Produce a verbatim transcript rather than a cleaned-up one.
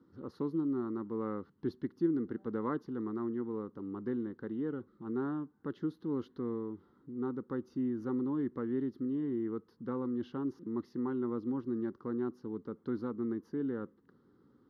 осознанно, она была перспективным преподавателем, она, у нее была там модельная карьера. Она почувствовала, что надо пойти за мной и поверить мне, и вот дала мне шанс максимально, возможно, не отклоняться вот от той заданной цели, от